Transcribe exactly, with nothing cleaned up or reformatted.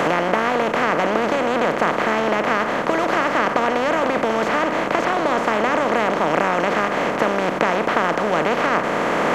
งานได้เลยค่ะงั้นมื้อเย็นนี้เดี๋ยวจัดให้นะคะคุณลูกค้าค่ะตอนนี้เรามีโปรโมชั่นถ้าเช่ามอไซค์หน้าโรงแรมของเรานะคะจะมีไกด์พาทัวร์ด้วยค่ะ